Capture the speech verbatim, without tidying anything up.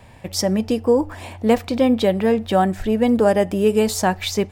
समिति को lieutenant general John फ्रीवेन द्वारा दिए गए साक्ष्य से